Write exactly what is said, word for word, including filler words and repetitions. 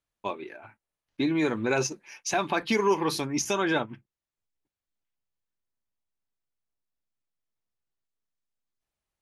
Abi ya. Bilmiyorum biraz sen fakir ruhlusun İhsan hocam.